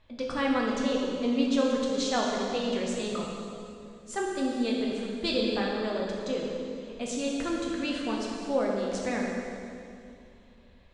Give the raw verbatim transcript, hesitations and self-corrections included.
to climb on the table and reach over to the shelf at a dangerous angle, something he had been forbidden by Marilla to do, as he had come to grief once before in the experiment.